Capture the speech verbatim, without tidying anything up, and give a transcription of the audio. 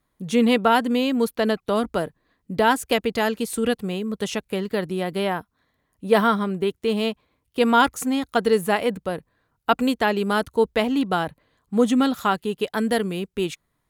جنہیں بعد میں مستند طور پر ڈاس کیپیٹال کی صورت میں متشکل کر دیا گیا یہاں ہم دیکھتے ہیں کہ مارکس نے قدر زائد پر اپنی تعلیمات کو پہلی بار مجمل خاکے کے اندر میں پیش